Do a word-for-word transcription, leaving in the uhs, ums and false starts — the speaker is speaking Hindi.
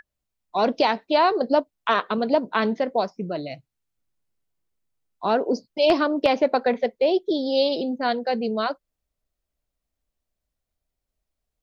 और क्या क्या मतलब आ, मतलब आंसर पॉसिबल है, और उससे हम कैसे पकड़ सकते हैं कि ये इंसान का दिमाग।